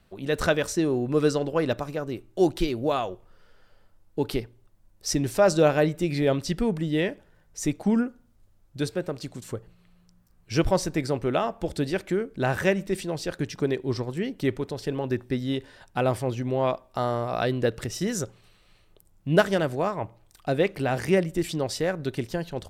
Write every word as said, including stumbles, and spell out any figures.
Il a traversé au mauvais endroit, il n'a pas regardé. Ok, waouh. Ok. C'est une phase de la réalité que j'ai un petit peu oubliée. C'est cool de se mettre un petit coup de fouet. Je prends cet exemple-là pour te dire que la réalité financière que tu connais aujourd'hui, qui est potentiellement d'être payé à la fin du mois à, à une date précise, n'a rien à voir avec la réalité financière de quelqu'un qui entreprend.